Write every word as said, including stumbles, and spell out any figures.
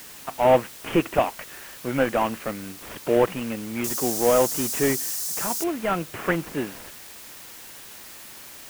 of TikTok. We've moved on from sporting and musical royalty to a couple of young princes